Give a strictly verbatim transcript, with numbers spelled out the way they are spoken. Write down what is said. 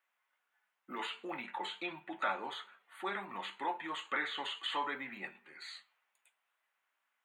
Los únicos imputados fueron los propios presos sobrevivientes.